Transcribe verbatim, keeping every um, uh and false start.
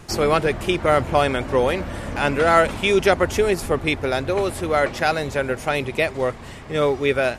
So we want to keep our employment growing, and there are huge opportunities for people, and those who are challenged and are trying to get work, you know, we have a